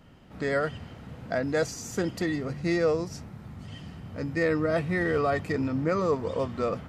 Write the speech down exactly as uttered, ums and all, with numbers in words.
there, and that's Centennial Hills. And then right here, like in the middle of, of the